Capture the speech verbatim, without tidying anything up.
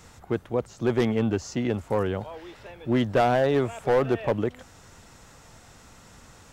with what's living in the sea in Forillon. We dive for the public.